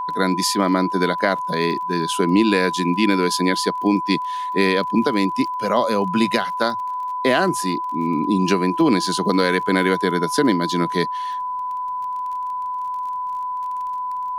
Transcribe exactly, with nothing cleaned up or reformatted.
grandissima amante della carta e delle sue mille agendine dove segnarsi appunti e appuntamenti, però è obbligata, e anzi in gioventù, nel senso quando eri appena arrivata in redazione immagino che